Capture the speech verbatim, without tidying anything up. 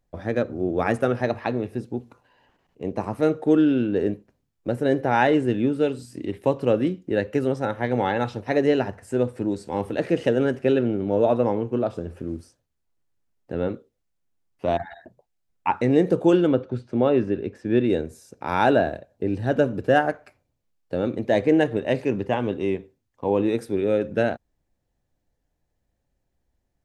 او حاجه وعايز تعمل حاجه بحجم الفيسبوك، انت حرفيا كل انت مثلا انت عايز اليوزرز الفتره دي يركزوا مثلا على حاجه معينه عشان الحاجه دي هي اللي هتكسبك فلوس. ما هو في الاخر خلينا نتكلم ان الموضوع ده معمول كله عشان الفلوس. تمام. فان انت كل ما تكستمايز الاكسبيرينس على الهدف بتاعك، تمام، انت اكنك من الاخر بتعمل ايه، هو اليو اكس والاي اي ده